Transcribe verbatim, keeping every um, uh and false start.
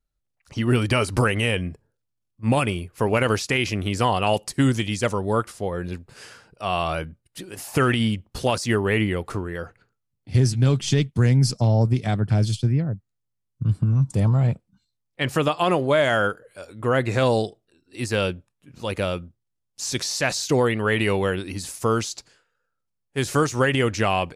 he really does bring in money for whatever station he's on, all two that he's ever worked for, uh, thirty plus year radio career. His milkshake brings all the advertisers to the yard. Mm-hmm. Damn right. And for the unaware, uh, Greg Hill is a like a success story in radio where his first his first radio job